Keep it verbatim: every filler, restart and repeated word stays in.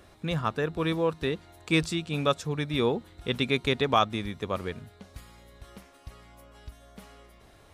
আপনি হাতের পরিবর্তে কেচি কিংবা ছুরি দিয়েও এটিকে কেটে বাদ দিয়ে দিতে পারবেন।